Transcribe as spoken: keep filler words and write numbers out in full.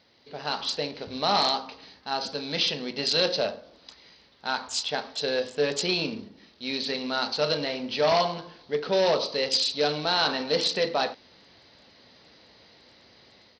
Perhaps think of Mark as the missionary deserter. Acts chapter thirteen, using Mark's other name, John, records this young man enlisted by